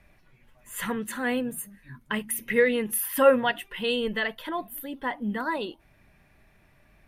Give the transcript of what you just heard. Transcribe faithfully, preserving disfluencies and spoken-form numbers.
Sometimes I experience so much pain that I cannot sleep at night.